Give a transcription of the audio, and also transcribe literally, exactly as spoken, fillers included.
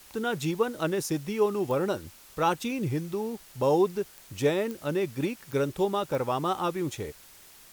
તેમના જીવન અને સિદ્ધિઓનું વર્ણન પ્રાચીન હિન્દુ, બૌદ્ધ, જૈન અને ગ્રીક ગ્રંથોમાં કરવામાં આવ્યું છે.